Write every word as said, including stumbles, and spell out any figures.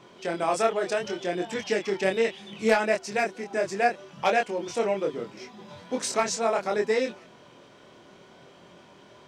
Kendi Azerbaycan kökenli, Türkiye kökenli ihanetçiler, fitneciler alet olmuşlar, onu da gördük. Bu kıskançlıkla alakalı değil.